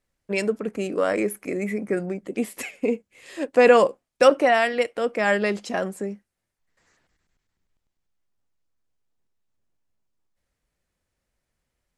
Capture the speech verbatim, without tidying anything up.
Poniendo porque digo, ay, es que dicen que es muy triste. Pero tengo que darle, tengo que darle el chance.